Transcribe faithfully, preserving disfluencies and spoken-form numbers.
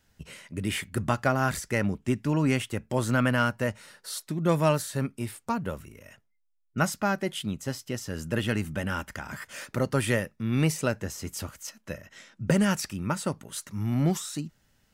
Když k bakalářskému titulu ještě poznamenáte, studoval jsem i v Padově. Na zpáteční cestě se zdrželi v Benátkách, protože myslete si, co chcete. Benátský masopust musí